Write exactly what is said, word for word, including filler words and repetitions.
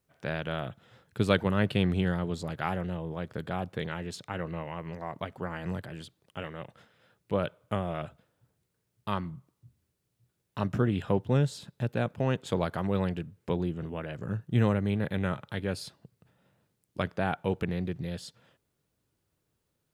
that, uh, because like when I came here, I was like, I don't know, like the God thing. I just, I don't know. I'm a lot like Ryan. Like I just, I don't know. But uh, I'm, I'm pretty hopeless at that point. So like I'm willing to believe in whatever. You know what I mean? And uh, I guess like that open-endedness